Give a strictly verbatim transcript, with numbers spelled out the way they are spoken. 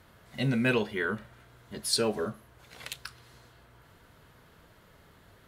In the middle here, it's silver.